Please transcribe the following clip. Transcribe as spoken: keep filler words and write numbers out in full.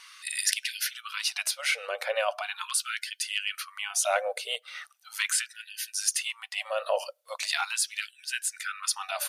es gibt ja auch viele Bereiche dazwischen. Man kann ja auch bei den Auswahlkriterien von mir aus sagen, okay, wechselt man auf ein System, mit dem man auch wirklich alles wieder umsetzen kann, was man da